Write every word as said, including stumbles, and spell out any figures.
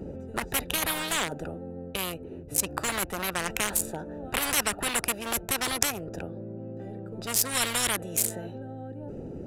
ma perché era un ladro e, siccome teneva la cassa, prendeva quello che vi mettevano dentro. Gesù allora disse: